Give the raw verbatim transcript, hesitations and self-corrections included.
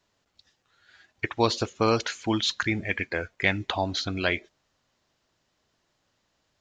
It was the first full-screen editor Ken Thompson liked.